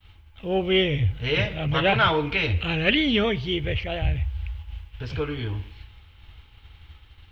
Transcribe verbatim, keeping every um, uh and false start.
Dove? Eh? Ma non che? Alla linea chi pescare? Pesco lui.